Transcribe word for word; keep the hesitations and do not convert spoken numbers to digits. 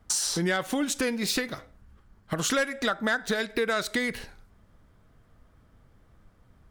Men jeg er fuldstændig sikker. Har du slet ikke lagt mærke til alt det, der er sket?